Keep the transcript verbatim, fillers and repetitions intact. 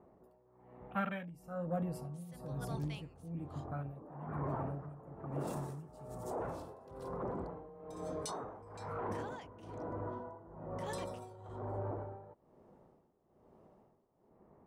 Ha realizado varios anuncios de servicios públicos para la Economic Development Corporation de Michigan. Cook! Cook!